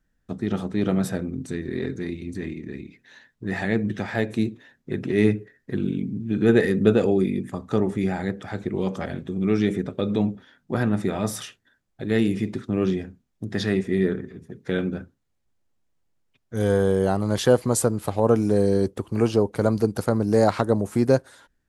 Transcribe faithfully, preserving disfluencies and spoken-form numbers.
خطيرة خطيرة، مثلا زي زي زي زي زي حاجات بتحاكي الايه ال- بدأت بدأوا يفكروا فيها حاجات تحاكي الواقع. يعني التكنولوجيا في تقدم، واحنا في عصر جاي فيه التكنولوجيا. انت شايف ايه في الكلام ده؟ آه، يعني انا شايف مثلا في حوار ال- التكنولوجيا والكلام ده، انت فاهم اللي هي حاجه مفيده.